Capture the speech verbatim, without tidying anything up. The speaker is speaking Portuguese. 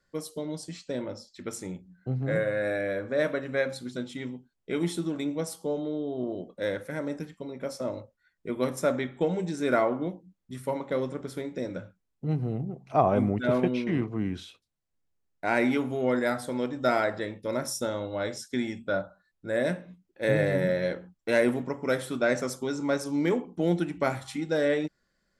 como sistemas, tipo assim, Uhum. é, verbo, advérbio, substantivo. Eu estudo línguas como é, ferramenta de comunicação. Eu gosto de saber como dizer algo de forma que a outra pessoa entenda. Uhum. Ah, é muito Então, efetivo isso. aí eu vou olhar a sonoridade, a entonação, a escrita, né? Uhum. É, e aí eu vou procurar estudar essas coisas, mas o meu ponto de partida é